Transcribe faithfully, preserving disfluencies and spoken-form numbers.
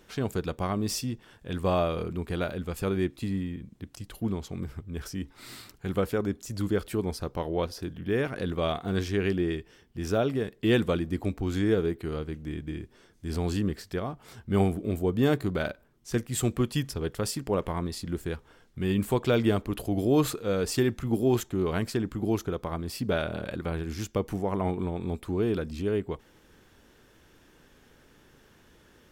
En fait, la paramécie, elle va donc elle, a, elle va faire des petits des petits trous dans son merci. Elle va faire des petites ouvertures dans sa paroi cellulaire. Elle va ingérer les les algues et elle va les décomposer avec euh, avec des, des des enzymes, et cetera. Mais on, on voit bien que bah, celles qui sont petites, ça va être facile pour la paramécie de le faire. Mais une fois que l'algue est un peu trop grosse, euh, si elle est plus grosse que rien que si elle est plus grosse que la paramécie, bah, elle va juste pas pouvoir l'en, l'entourer et la digérer, quoi.